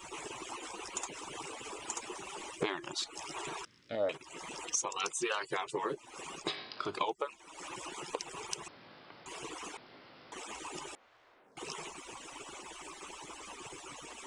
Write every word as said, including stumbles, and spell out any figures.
There it is. Alright, so that's the icon for it. Click open.